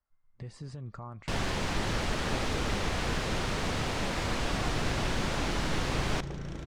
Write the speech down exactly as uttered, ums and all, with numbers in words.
This is in contrast.